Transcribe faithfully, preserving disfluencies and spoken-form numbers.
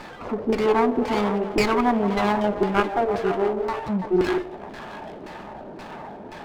sugirieron que se emitiera una moneda nacional para su reino en Perú.